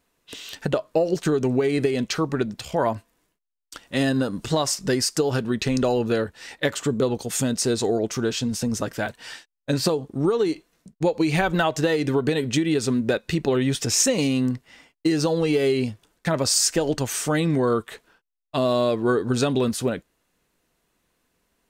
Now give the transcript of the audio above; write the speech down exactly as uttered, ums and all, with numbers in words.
had to alter the way they interpreted the Torah. And plus, they still had retained all of their extra biblical fences, oral traditions, things like that. And so really, what we have now today, the Rabbinic Judaism that people are used to seeing, is only a kind of a skeletal framework uh, re resemblance when it